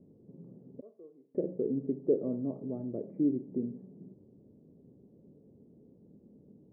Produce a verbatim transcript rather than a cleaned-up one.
Also, his cats were inflicted on not one but three victims.